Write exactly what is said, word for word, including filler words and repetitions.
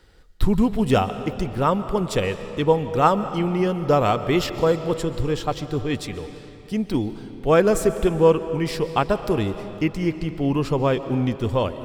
থুডুপুঝা একটি গ্রাম পঞ্চায়েত এবং গ্রাম ইউনিয়ন দ্বারা বেশ কয়েক বছর ধরে শাসিত হয়েছিল, কিন্তু পয়লা সেপ্টেম্বর উনিশশো আটাত্তরে এটি একটি পৌরসভায় উন্নীত হয়।